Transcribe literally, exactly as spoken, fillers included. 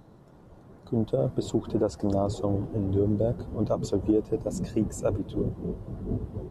Günther besuchte das Gymnasium in Nürnberg und absolvierte das Kriegsabitur.